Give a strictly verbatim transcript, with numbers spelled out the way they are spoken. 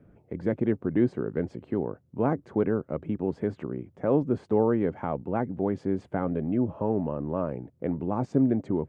Executive producer of Insecure, Black Twitter, A People's History, tells the story of how Black voices found a new home online and blossomed into a